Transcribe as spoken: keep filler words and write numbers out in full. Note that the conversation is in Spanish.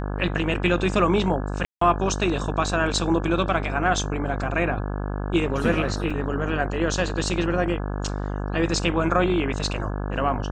el primer piloto hizo lo mismo, frenó a posta y dejó pasar al segundo piloto para que ganara su primera carrera y devolverles, sí, claro. y devolverle la anterior, ¿sabes? Entonces sí que es verdad que hay veces que hay buen rollo y hay veces que no, pero vamos.